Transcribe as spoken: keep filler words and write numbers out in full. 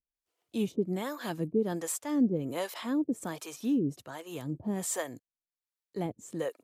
You should now have a good understanding of how the site is used by the young person. Let's look